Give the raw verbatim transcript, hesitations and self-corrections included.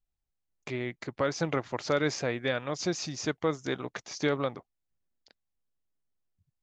que, que parecen reforzar esa idea. No sé si sepas de lo que te estoy hablando.